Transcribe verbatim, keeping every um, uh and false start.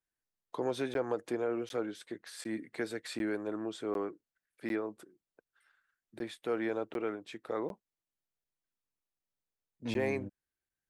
¿Cómo se llama el tiranosaurios que, exhi- que se exhibe en el Museo Field de Historia Natural en Chicago? Jane Mm,